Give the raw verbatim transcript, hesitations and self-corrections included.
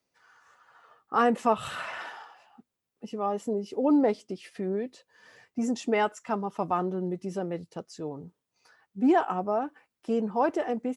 einfach, ich weiß nicht, ohnmächtig fühlt, diesen Schmerz kann man verwandeln mit dieser Meditation. Wir aber gehen heute ein bisschen